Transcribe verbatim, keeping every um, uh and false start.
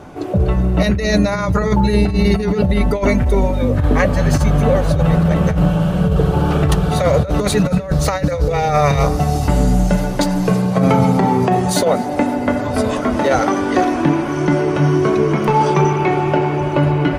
And then uh, probably he will be going to Angeles City or something like that. So that was in the north side of uh, uh, Son. Yeah, yeah.